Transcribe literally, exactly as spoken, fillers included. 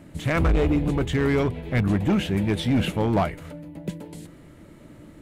contaminating the material and reducing its useful life.